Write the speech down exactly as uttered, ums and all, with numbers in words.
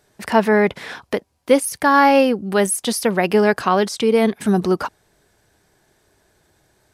I've covered. But this guy was just a regular college student from a blue collar